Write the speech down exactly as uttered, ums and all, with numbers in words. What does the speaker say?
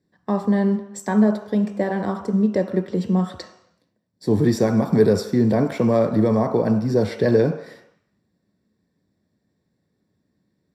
auf einen Standard bringt, der dann auch den Mieter glücklich macht. So würde ich sagen, machen wir das. Vielen Dank schon mal, lieber Marco, an dieser Stelle.